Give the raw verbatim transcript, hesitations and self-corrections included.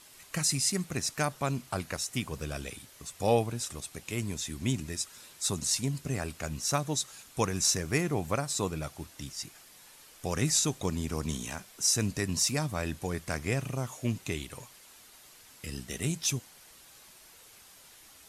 casi siempre escapan al castigo de la ley. Los pobres, los pequeños y humildes son siempre alcanzados por el severo brazo de la justicia. Por eso, con ironía, sentenciaba el poeta Guerra Junqueiro: el derecho